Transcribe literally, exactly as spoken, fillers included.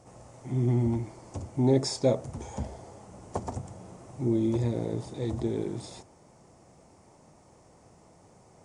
Mm, next up, we have a div.